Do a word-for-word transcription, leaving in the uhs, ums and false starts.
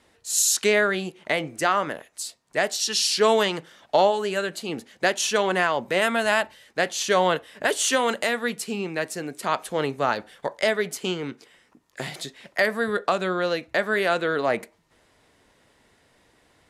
scary, and dominant. That's just showing all the other teams. That's showing Alabama that. That's showing that's showing every team that's in the top twenty-five, or every team, just every other really every other like